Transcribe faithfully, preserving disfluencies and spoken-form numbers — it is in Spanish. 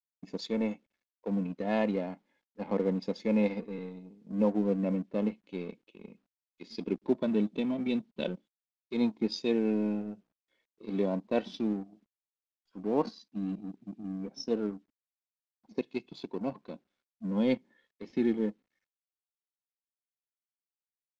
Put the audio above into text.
organizaciones comunitarias, las organizaciones eh, no gubernamentales que, que, que se preocupan del tema ambiental, tienen que ser eh, levantar su, su voz y, y, y hacer, hacer que esto se conozca. No es, es decir,